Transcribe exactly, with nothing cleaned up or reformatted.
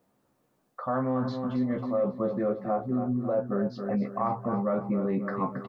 Carmont's junior club was the Otahuhu Leopards in the Auckland Rugby League competition.